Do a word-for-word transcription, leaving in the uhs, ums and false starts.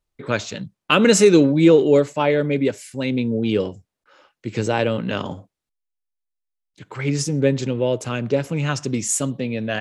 question. I'm going to say the wheel or fire, maybe a flaming wheel, because I don't know. The greatest invention of all time definitely has to be something in that